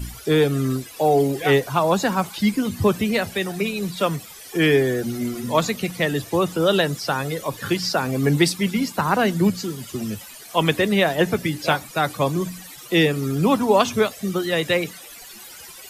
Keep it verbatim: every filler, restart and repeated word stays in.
øhm, og ja. øh, har også haft kigget på det her fænomen, som øh, også kan kaldes både fædrelandssange og krigssange. Men hvis vi lige starter i nutiden, Sune, og med den her alfabetsang, der er kommet. Øh, nu har du også hørt den, ved jeg, i dag.